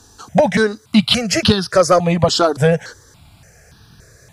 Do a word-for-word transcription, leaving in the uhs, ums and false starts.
Bugün ikinci kez kazanmayı başardı.